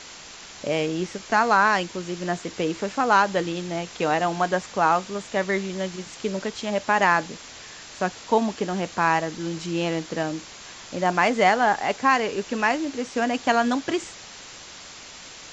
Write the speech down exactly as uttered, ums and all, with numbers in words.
É, isso tá lá, inclusive na C P I foi falado ali, né, que era uma das cláusulas que a Virgínia disse que nunca tinha reparado. Só que como que não repara do dinheiro entrando? Ainda mais ela, é, cara, o que mais me impressiona é que ela não precisa